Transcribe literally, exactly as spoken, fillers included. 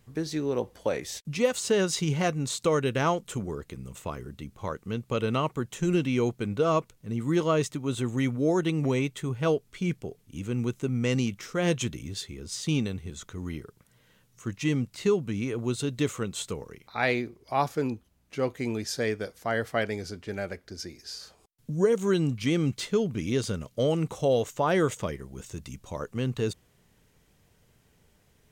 busy little place. Jeff says he hadn't started out to work in the fire department, but an opportunity opened up, and he realized it was a rewarding way to help people, even with the many tragedies he has seen in his career. For Jim Tilby, it was a different story. I often jokingly say that firefighting is a genetic disease. Reverend Jim Tilby is an on-call firefighter with the department. As